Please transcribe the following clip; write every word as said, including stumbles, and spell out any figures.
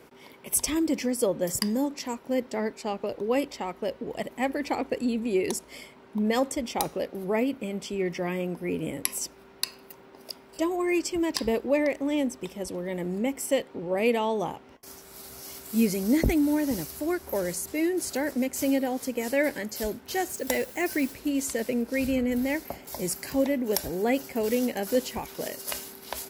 It's time to drizzle this milk chocolate, dark chocolate, white chocolate, whatever chocolate you've used, melted chocolate right into your dry ingredients. Don't worry too much about where it lands because we're going to mix it right all up. Using nothing more than a fork or a spoon, start mixing it all together until just about every piece of ingredient in there is coated with a light coating of the chocolate.